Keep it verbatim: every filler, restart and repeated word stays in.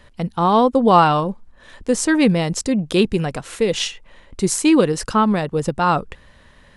And all the while, the surveyman stood gaping like a fish to see what his comrade was about.